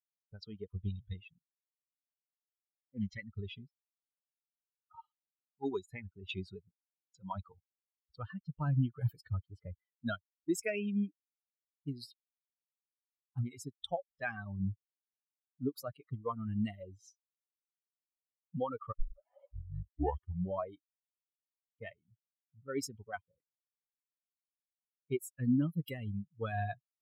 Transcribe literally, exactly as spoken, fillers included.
That's what you get for being impatient. Any technical issues? Oh, always technical issues with Sir Michael. So I had to buy a new graphics card for this game. No, this game is, I mean, it's a top-down, looks like it could run on a N E S, monochrome, black and white game. Very simple graphics. It's another game where